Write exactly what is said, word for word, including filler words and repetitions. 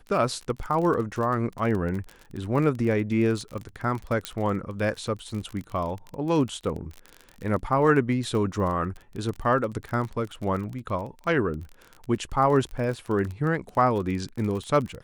Thus, the power of drawing iron is one of the ideas of the complex one of that substance we call a lodestone, and a power to be so drawn is a part of the complex one we call iron, which powers pass for inherent qualities in those subjects.